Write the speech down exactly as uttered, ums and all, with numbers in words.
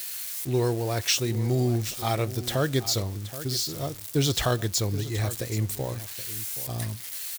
lure will actually move out of the target zone, because uh, there's a target zone that you have to aim for. Um,